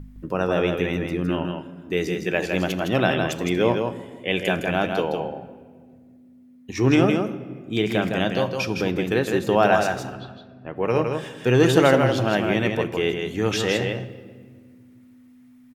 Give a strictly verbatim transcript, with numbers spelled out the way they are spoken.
temporada veinte veintiuno desde de la esgrima española. Hemos tenido el campeonato junior y el campeonato sub veintitrés de todas las semanas, ¿de acuerdo? Pero de esto lo haremos la semana que viene porque yo sé